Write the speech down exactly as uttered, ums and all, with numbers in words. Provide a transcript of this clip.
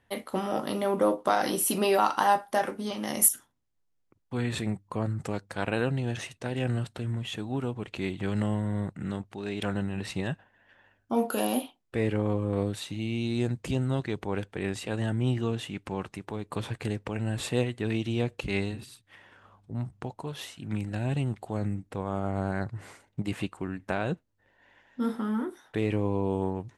como en Europa y si me iba a adaptar bien a eso. Pues en cuanto a carrera universitaria no estoy muy seguro porque yo no, no pude ir a la universidad, Ok, pero sí entiendo que por experiencia de amigos y por tipo de cosas que le ponen a hacer, yo diría que es un poco similar en cuanto a dificultad, ujú, pero